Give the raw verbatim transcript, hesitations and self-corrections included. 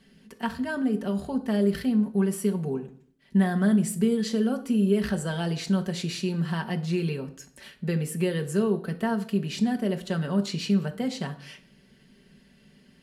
אך גם להתארכות תהליכים ולסרבול. נעמן הסביר שלא תהיה חזרה לשנות ה-שישים האג'יליות. במסגרת זו הוא כתב כי בשנת אלף תשע מאות שישים ותשע